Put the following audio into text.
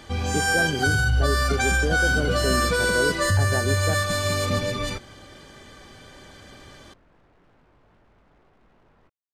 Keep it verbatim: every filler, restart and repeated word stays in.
Igualment, la distribució de tots els béns i serveis es realitza